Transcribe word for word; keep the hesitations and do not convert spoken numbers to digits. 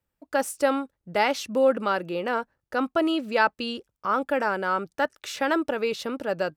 Custom dashboard मार्गेण कम्पनीव्यापि आँकडानां तत्क्षणं प्रवेशं प्रदत्।